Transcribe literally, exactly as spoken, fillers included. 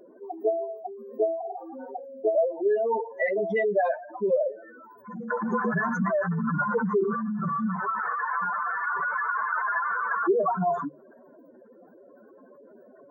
A little engine that could. We have a house.